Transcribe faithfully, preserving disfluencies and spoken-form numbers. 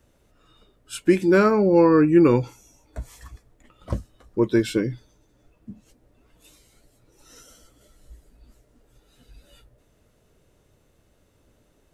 Speak now, or you know what they say.